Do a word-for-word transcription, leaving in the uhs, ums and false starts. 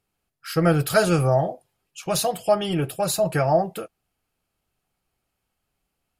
Chemin de Treizevant, soixante-trois mille trois cent quarante